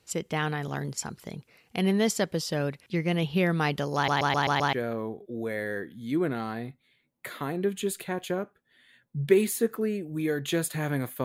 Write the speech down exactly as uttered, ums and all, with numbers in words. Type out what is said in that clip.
sit down, I learned something. And in this episode, you're going to hear my delight show where you and I kind of just catch up. Basically, we are just having a fun